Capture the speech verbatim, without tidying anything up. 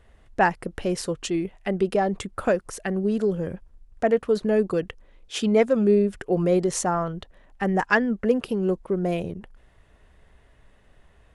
back a pace or two and began to coax and wheedle her, but it was no good. She never moved or made a sound, and the unblinking look remained.